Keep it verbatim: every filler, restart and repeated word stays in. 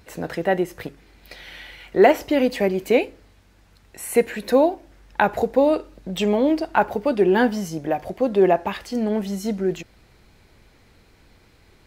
C'est notre état d'esprit. La spiritualité, c'est plutôt à propos du monde, à propos de l'invisible, à propos de la partie non visible du monde.